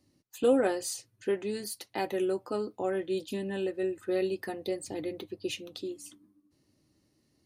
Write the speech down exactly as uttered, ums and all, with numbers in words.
Flores, produced at a local or a regional level, rarely contains identification keys.